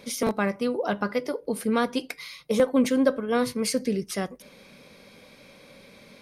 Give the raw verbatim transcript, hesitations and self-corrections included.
En un sistema operatiu, el paquet ofimàtic és el conjunt de programes més utilitzat.